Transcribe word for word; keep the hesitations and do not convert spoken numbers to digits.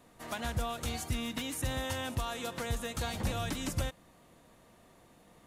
Panadol is still the same, but your presence can cure this pain.